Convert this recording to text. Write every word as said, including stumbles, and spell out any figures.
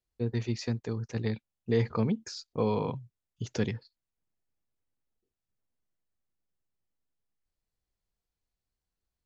¿Qué de ficción te gusta leer? ¿Lees cómics o historias?